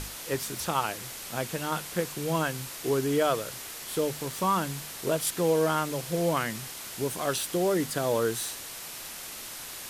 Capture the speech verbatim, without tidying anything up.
it's a tie. I cannot pick one or the other. So for fun, let's go around the horn with our storytellers